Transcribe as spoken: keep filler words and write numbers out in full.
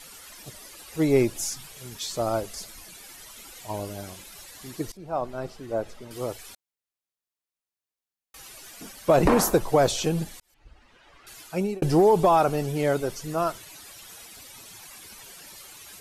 three eighths inch sides all around. You can see how nicely that's going to look. But here's the question. I need a drawer bottom in here that's not